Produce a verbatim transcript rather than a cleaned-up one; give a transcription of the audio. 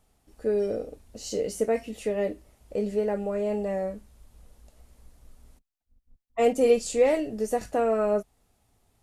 que c'est pas culturel. Élever la moyenne euh, intellectuelle de certains